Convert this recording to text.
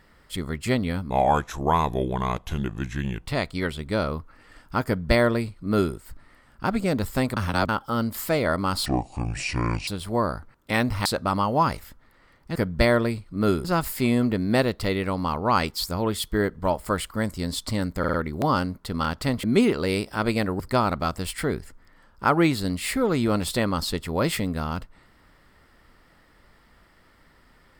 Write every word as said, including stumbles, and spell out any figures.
See, Virginia, my arch rival when I attended Virginia Tech years ago, I could barely move. I began to think about how unfair my circumstances were, and how set by my wife. I could barely move. As I fumed and meditated on my rights, the Holy Spirit brought First Corinthians ten thirty-one to my attention. Immediately, I began to with God about this truth. I reasoned, surely you understand my situation, God.